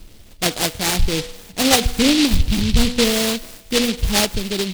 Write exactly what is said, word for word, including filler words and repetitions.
like our classes, and like seeing my friends like there, getting touched and getting